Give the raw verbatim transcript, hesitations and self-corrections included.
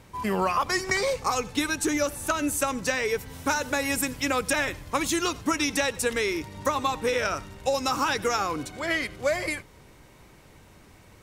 You're robbing me? I'll give it to your son someday if Padme isn't, you know, dead. I mean, she looked pretty dead to me from up here on the high ground. Wait, wait.